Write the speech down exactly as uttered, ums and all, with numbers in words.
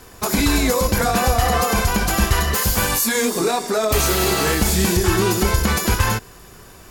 Ryoka, sur la plage des îles.